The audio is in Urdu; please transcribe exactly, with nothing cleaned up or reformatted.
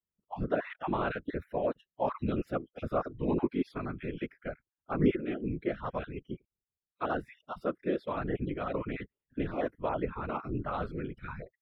عہدۂ امارت فوج اور منصب قضا دونوں کی سندیں لکھ کر امیر نے ان کے حوالے کی۔ قاضی اسد کے صالح نگاروں نے نہایت والہانہ انداز میں لکھا ہے